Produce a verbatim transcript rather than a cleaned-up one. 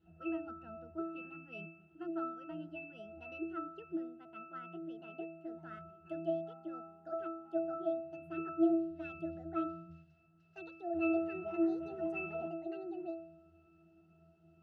Ủy ban Mặt trận Tổ quốc Việt Nam huyện, Văn phòng Ủy ban Nhân dân huyện đã đến thăm, chúc mừng và tặng quà các vị đại đức thượng tọa trụ trì các chùa Cổ Thạch, chùa Phổ Hiền, Tịnh Xá Ngọc Như và chùa Vĩnh Quang. Tại các chùa đã đến thăm, đồng chí Diêm Hồng Sơn, Phó Chủ tịch Ủy ban Nhân dân huyện